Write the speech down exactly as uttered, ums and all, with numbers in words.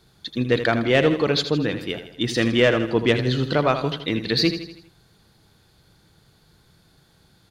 intercambiaron correspondencia y se enviaron copias de sus trabajos entre sí.